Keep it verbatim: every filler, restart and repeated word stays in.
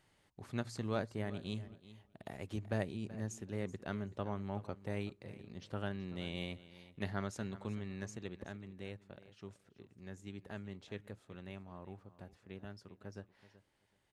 وفي نفس الوقت يعني ايه، اجيب بقى ايه ناس اللي هي بتأمن طبعا الموقع بتاعي. آه، نشتغل ان ان احنا مثلا نكون من الناس اللي بتأمن ديت، فاشوف الناس دي بتأمن شركة فلانية معروفة بتاعت فريلانسر وكذا.